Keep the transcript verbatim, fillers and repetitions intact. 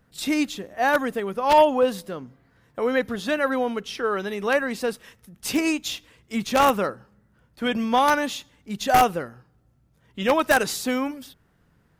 Teach everything with all wisdom, that we may present everyone mature. And then he later he says, to teach each other, to admonish each other. You know what that assumes?